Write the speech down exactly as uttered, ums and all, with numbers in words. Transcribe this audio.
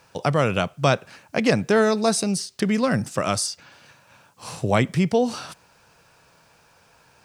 I brought it up. But again, there are lessons to be learned for us white people.